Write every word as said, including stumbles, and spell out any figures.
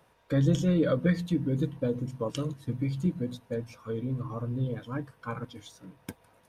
Галилей объектив бодит байдал болон субъектив бодит байдал хоёрын хоорондын ялгааг гаргаж ирсэн.